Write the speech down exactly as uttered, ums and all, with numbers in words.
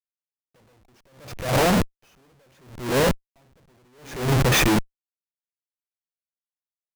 Esquerre surt del cinturó el que podria ser un teixit.